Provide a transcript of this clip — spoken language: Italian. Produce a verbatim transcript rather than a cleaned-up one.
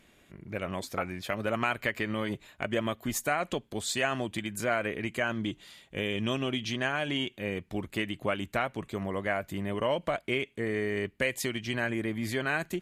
della nostra, diciamo, della marca che noi abbiamo acquistato. Possiamo utilizzare ricambi eh, non originali eh, purché di qualità, purché omologati in Europa, e eh, pezzi originali revisionati.